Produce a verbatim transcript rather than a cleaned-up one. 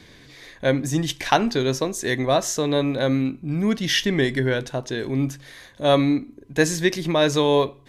ähm, sie nicht kannte oder sonst irgendwas, sondern ähm, nur die Stimme gehört hatte. Und ähm, das ist wirklich mal so